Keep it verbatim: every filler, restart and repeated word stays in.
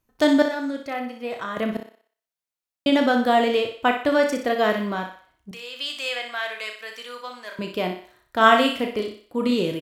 പത്തൊൻപതാം നൂറ്റാണ്ടിന്റെ ആരംഭത്തിൽ ദക്ഷിണ ബംഗാളിലെ പട്ടുവ ചിത്രകാരന്മാർ ദേവീദേവന്മാരുടെ പ്രതിരൂപം നിർമ്മിക്കാൻ കാളിഘട്ടിൽ കുടിയേറി.